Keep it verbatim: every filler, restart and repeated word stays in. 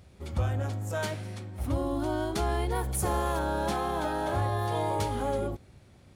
Weihnachtszeit, frohe Weihnachtszeit.